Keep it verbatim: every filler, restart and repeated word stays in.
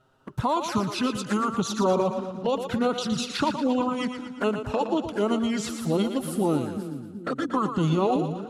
Concentra's Erik Estrada, Love Connection's Chuck Woolery, and Public Enemy's Flavor Flav. Happy birthday, yo!